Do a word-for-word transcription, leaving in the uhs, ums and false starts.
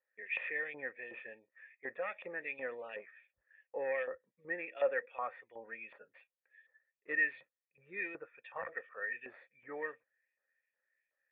you're sharing your vision, you're documenting your life, or many other possible reasons. It is you, the photographer. It is your